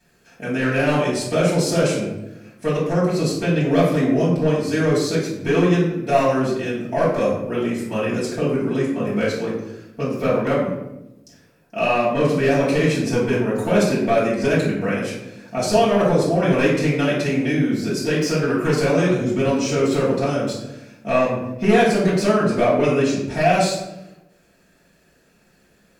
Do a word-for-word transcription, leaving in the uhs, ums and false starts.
And they are now in special session for the purpose of spending roughly one point zero six billion dollars in ARPA relief money. That's COVID relief money, basically, from the federal government. Uh, most of the allocations have been requested by the executive branch. I saw an article this morning on eighteen nineteen News that State Senator Chris Elliott, who's been on the show several times, um, he had some concerns about whether they should pass